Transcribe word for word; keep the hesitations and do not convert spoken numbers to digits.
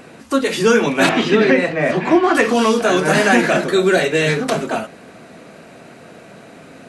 当時はひどいもんね。ひどいですね。どこまでこの歌を歌えないかとかぐらいで、とか